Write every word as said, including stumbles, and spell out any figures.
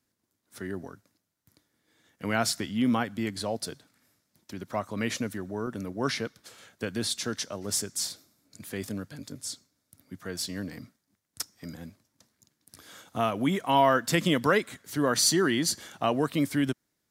for your word. And we ask that you might be exalted through the proclamation of your word and the worship that this church elicits in faith and repentance. We pray this in your name. Amen. Uh, we are taking a break through our series, uh, working through the